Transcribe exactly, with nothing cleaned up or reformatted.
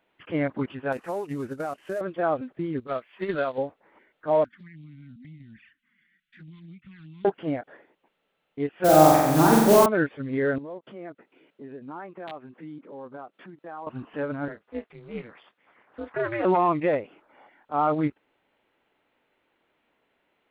camp, which, as I told you, is about seven thousand feet above sea level, call it twenty-one hundred meters, to what we call low camp. It's uh, nine kilometers from here, and low camp is at nine thousand feet, or about two thousand seven hundred fifty meters. So it's going to be a long day. Uh, we